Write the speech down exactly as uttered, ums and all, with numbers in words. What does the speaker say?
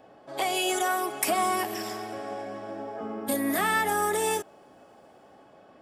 And you don't care, and I